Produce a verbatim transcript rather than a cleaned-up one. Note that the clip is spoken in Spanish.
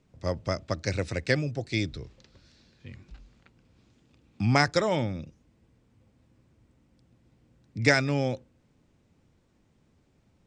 para pa, pa que refresquemos un poquito. Sí. Macron ganó